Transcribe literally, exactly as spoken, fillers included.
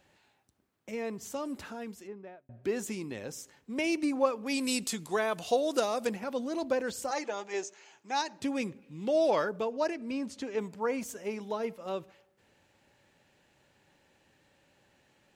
And sometimes in that busyness, maybe what we need to grab hold of and have a little better sight of is not doing more, but what it means to embrace a life of